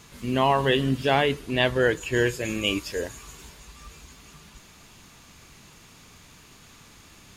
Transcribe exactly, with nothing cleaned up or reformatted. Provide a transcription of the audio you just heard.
Naringite never occurs in nature.